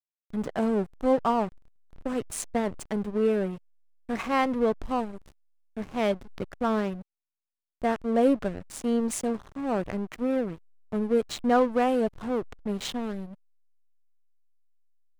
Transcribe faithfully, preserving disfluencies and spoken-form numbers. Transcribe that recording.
And oh, full oft, quite spent and weary, her hand will pause, her head decline. That labour seems so hard and dreary, on which no ray of hope may shine.